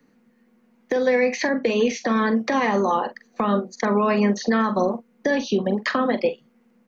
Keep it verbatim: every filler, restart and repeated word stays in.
The lyrics are based on dialogue from Saroyan's novel, The Human Comedy.